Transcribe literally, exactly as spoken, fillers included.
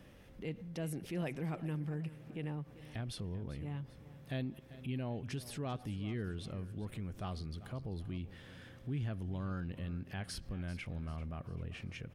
it doesn't feel like they're outnumbered, you know? Absolutely. Yeah. And, you know, just throughout the years of working with thousands of couples, we we have learned an exponential amount about relationships.